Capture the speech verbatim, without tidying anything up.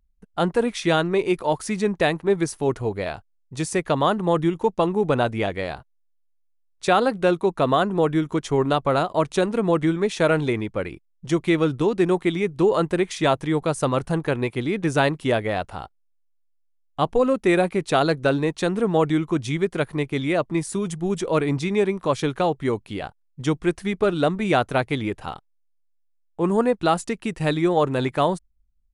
अंतरिक्ष यान में एक ऑक्सीजन टैंक में विस्फोट हो गया, जिससे कमांड मॉड्यूल को पंगु बना दिया गया। चालक दल को कमांड मॉड्यूल को छोड़ना पड़ा और चंद्र मॉड्यूल में शरण लेनी पड़ी, जो केवल दो दिनों के लिए दो अंतरिक्ष यात्रियों का समर्थन करने के लिए डिजाइन किया गया था। अपोलो तेरह के चालक दल ने चंद्र मॉड्यूल को जीवित रखने के लिए अपनी सूझबूझ और इंजीनियरिंग कौशल का उपयोग किया, जो पृथ्वी पर लंबी यात्रा के लिए था। उन्होंने प्लास्टिक की थैलियों और नलिकाओं